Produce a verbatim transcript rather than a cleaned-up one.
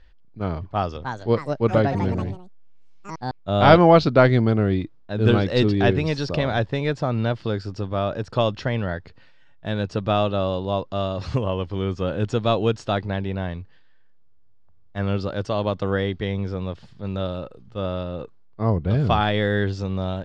No. Pause. Pause. What, what, what documentary? Uh, I haven't watched a documentary in like two years. I think it just so. came. I think it's on Netflix. It's about. It's called Trainwreck, and it's about uh, uh Lollapalooza. It's about Woodstock ninety-nine, and there's. It's all about the rapings and the and the the. Oh damn. The fires and the.